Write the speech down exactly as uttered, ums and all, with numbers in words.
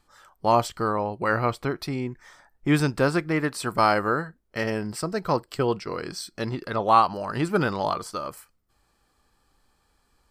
Lost Girl, Warehouse thirteen. He was in Designated Survivor and something called Killjoys, and he, and a lot more. He's been in a lot of stuff.